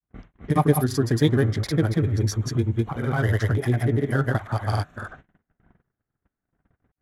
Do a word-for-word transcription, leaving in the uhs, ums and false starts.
If offers for example, activities,